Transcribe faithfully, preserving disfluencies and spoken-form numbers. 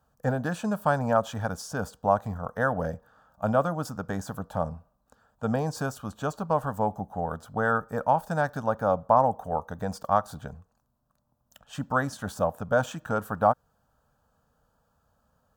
In addition to finding out she had a cyst blocking her airway, another was at the base of her tongue. The main cyst was just above her vocal cords, where it often acted like a bottle cork against oxygen. She braced herself the best she could for Doctor